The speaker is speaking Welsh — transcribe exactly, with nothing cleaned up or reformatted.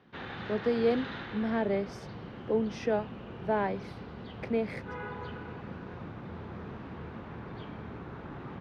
Blodeuyn, ymharus, bownsio, faeth, cnicht.